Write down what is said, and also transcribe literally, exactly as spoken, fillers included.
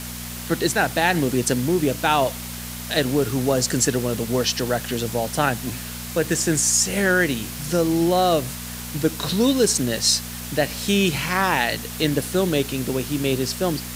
it's not a bad movie. It's a movie about Ed Wood, who was considered one of the worst directors of all time. But the sincerity, the love, the cluelessness that he had in the filmmaking, the way he made his films,